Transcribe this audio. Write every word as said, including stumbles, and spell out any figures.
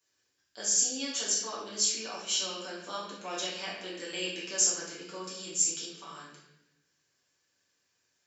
A senior Transport Ministry official confirmed the project had been delayed because of a difficulty in seeking fund.